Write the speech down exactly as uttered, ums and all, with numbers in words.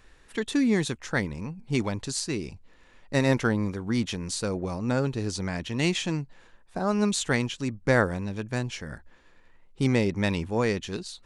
After two years of training, he went to sea, and entering the regions so well known to his imagination, found them strangely barren of adventure. He made many voyages,